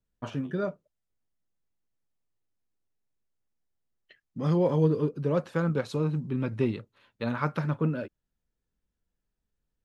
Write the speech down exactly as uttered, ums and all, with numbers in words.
عشان كده ما هو هو دلوقتي فعلا بيحصل بالماديه. يعني حتى احنا كنا